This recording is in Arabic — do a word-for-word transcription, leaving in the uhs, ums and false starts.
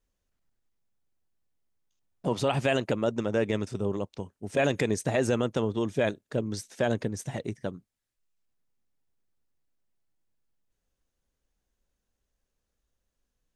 هو بصراحة فعلا كان مقدم أداء جامد في دوري الأبطال، وفعلا كان يستحق زي ما أنت ما بتقول، فعلا كان مست- فعلا كان يستحق يكمل.